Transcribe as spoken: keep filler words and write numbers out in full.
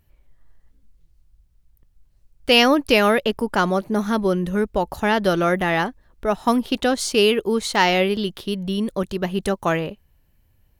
তেওঁ তেওঁৰ একো কামত নহা বন্ধুৰ পখৰা দলৰ দ্বাৰা প্ৰশংসিত শ্বেৰ ও শ্বায়াৰী লিখি দিন অতিবাহিত কৰে।